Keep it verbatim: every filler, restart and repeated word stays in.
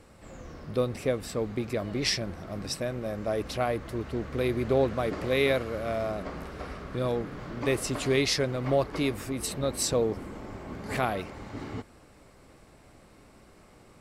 don't have so big ambition, understand, and I try to, to play with all my player. Uh, you know, that situation, the motive, it's not so high.